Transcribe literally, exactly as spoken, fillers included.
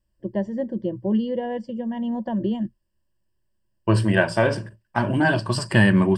¿Tú qué haces en tu tiempo libre? A ver si yo me animo también. Pues mira, ¿sabes? Ah, Una de las cosas que me